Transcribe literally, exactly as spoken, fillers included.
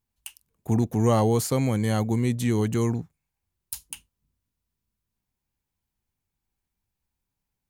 Kùrukùru àwọsánmọ̀ ní aago méjì ọjọ́rú.